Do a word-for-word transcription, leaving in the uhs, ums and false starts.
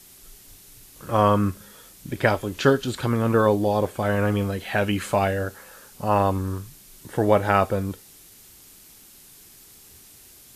Um, the Catholic Church is coming under a lot of fire, and I mean like heavy fire, um, for what happened.